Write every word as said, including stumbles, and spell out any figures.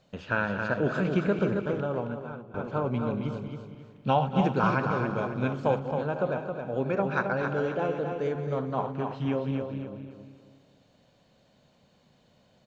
ใช่ใช่โอ้แค่คิดก็ตื่นเต้นแล้วลองนึกภาพแบบถ้าเรามีเงินยี่สิบเนาะยี่สิบล้านก็คือแบบเงินสดแล้วก็แบบโอ้ไม่ต้องหักอะไรเลยได้เต็มๆนอนๆเพียวๆ